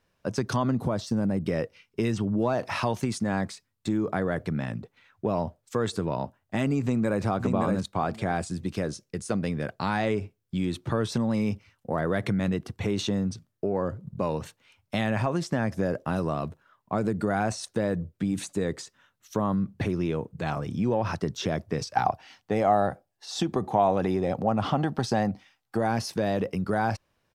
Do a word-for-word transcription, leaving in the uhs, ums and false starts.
That's a common question that I get is what healthy snacks do I recommend? Well, first of all, anything that I talk about on this podcast is because it's something that I use personally, or I recommend it to patients, or both. And a healthy snack that I love are the grass-fed beef sticks from Paleo Valley. You all have to check this out. They are super quality. They have one hundred percent grass-fed and grass